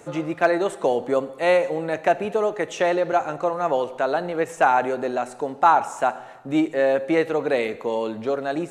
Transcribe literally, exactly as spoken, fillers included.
Oggi di Caleidoscopio è un capitolo che celebra ancora una volta l'anniversario della scomparsa di eh, Pietro Greco, il giornalista